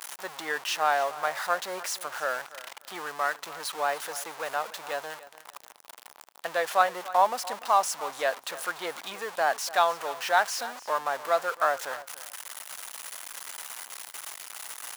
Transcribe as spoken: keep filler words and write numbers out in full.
"The dear child, my heart aches for her," he remarked to his wife as they went out together. "And I find it almost impossible yet to forgive either that scoundrel Jackson or my brother Arthur."